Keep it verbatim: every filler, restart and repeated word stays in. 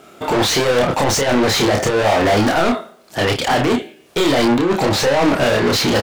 concerne l'oscillateur line un avec A B et line deux concerne euh, l'oscillateur